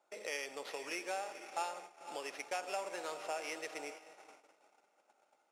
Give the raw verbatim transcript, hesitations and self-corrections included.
eh, nos obliga a modificar la ordenanza y en definitiva